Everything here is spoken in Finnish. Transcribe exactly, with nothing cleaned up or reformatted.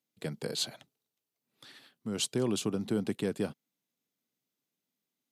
liikenteeseen. Myös teollisuuden työntekijät ja